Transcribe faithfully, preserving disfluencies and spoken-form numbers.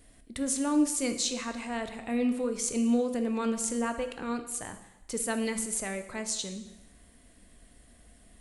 It was long since she had heard her own voice in more than a monosyllabic answer to some necessary question.